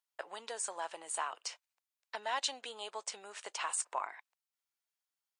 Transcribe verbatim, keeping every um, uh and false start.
Windows eleven is out. Imagine being able to move the taskbar.